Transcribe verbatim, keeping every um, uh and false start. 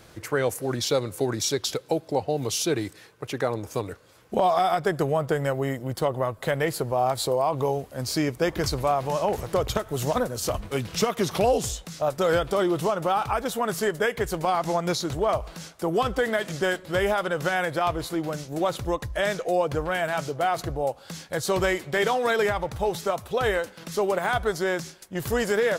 Trail forty-seven forty-six to Oklahoma City. What you got on the Thunder? Well, I think the one thing that we, we talk about, can they survive? So I'll go and see if they can survive. Oh, I thought Chuck was running or something. Chuck is close. I thought, I thought he was running, but I, I just want to see if they can survive on this as well. The one thing that, that they have an advantage, obviously, when Westbrook and or Durant have the basketball, and so they, they don't really have a post-up player. So what happens is you freeze it here.